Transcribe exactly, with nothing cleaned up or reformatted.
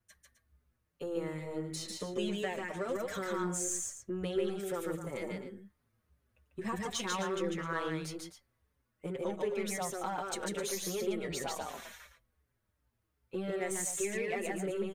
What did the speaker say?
and believe that growth comes mainly from within. You have to challenge your mind and open yourself up to understanding yourself. And as scary as it may